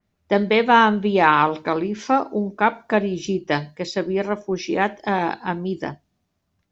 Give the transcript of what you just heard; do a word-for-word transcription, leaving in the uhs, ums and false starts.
També va enviar al califa un cap kharigita que s'havia refugiat a Amida.